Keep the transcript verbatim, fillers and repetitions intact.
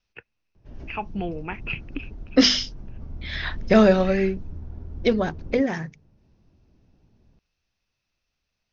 Khóc mù mắt. Trời ơi, nhưng mà ý là